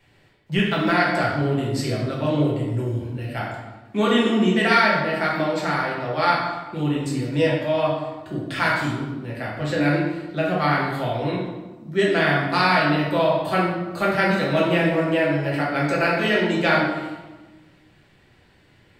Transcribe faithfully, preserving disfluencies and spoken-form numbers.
ยึดอำนาจจากโงดินเสียมแล้วก็โงดินนุงนะครับโงดินนุงหนีไปได้นะครับน้องชายแต่ว่าโงดินเสียมเนี่ยก็ถูกฆ่าทิ้งนะครับเพราะฉะนั้นรัฐบาลของเวียดนามใต้เนี่ยก็ค่อนค่อนข้างที่จะงอนแงนงอนแงนนะครับหลังจากนั้นก็ยังมีการ